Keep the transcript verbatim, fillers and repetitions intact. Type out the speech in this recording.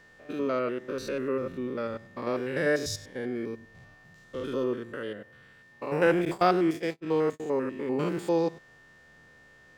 Allah, let us ever Allah, our heads and also the prayer. Our Heavenly Father, we thank you, Lord, for your wonderful